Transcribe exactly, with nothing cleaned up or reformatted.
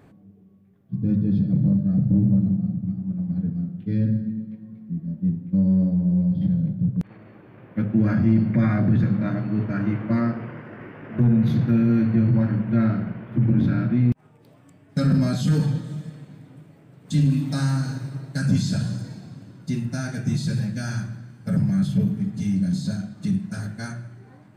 Sedaya Bapak Prabu menemani Ketua H I P A beserta anggota H I P A dan sedaya warga Sumbersari, termasuk cinta kadisa, cinta kadisa nega termasuk iki kasa cinta ka